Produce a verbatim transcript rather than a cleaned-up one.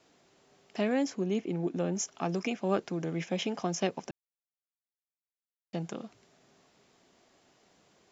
parents who live in Woodlands are looking forward to the refreshing concept of the centre